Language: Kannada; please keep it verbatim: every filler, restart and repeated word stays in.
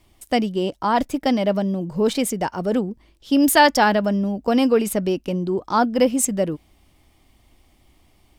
ಸಂತ್ರಸ್ತರಿಗೆ ಆರ್ಥಿಕ ನೆರವನ್ನು ಘೋಷಿಸಿದ ಅವರು, ಹಿಂಸಾಚಾರವನ್ನು ಕೊನೆಗೊಳಿಸಬೇಕೆಂದು ಆಗ್ರಹಿಸಿದರು.